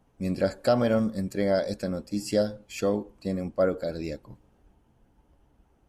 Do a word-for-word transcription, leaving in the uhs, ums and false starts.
Mientras Cameron entrega esta noticia, Joe tiene un paro cardíaco.